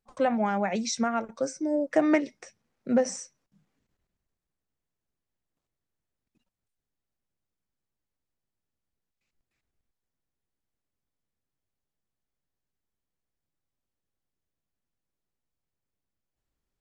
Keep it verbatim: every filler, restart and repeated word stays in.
أتأقلم وأعيش مع القسم وكملت بس.